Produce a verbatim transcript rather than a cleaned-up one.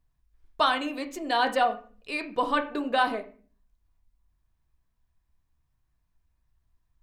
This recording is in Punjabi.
ਪਾਣੀ ਵਿੱਚ ਨਾ ਜਾਓ। ਇਹ ਬਹੁਤ ਡੂੰਘਾ ਹੈ!